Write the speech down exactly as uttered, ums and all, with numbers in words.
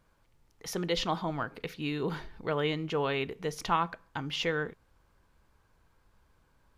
some additional homework if you really enjoyed this talk. I'm sure